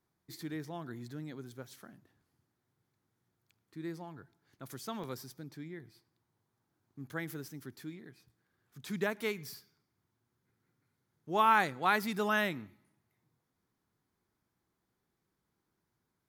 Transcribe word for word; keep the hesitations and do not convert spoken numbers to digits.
two days longer. He's doing it with his best friend. Two days longer. Now, for some of us, it's been two years. I've been praying for this thing for two years, for two decades. Why? Why is he delaying?